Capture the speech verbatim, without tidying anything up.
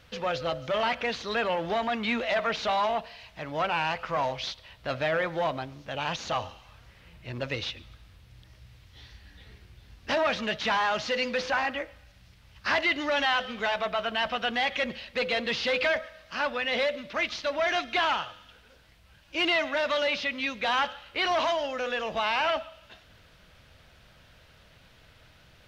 was the blackest little woman you ever saw, and one eye crossed the very woman that I saw in the vision. There wasn't a child sitting beside her. I didn't run out and grab her by the nape of the neck and begin to shake her. I went ahead and preached the Word of God. Any revelation you got, it'll hold a little while.